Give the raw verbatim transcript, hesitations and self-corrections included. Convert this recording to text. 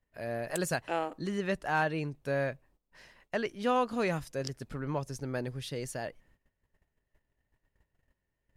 Eh, eller så här, ja. livet är inte... Eller jag har ju haft det lite problematiskt när människor säger så här: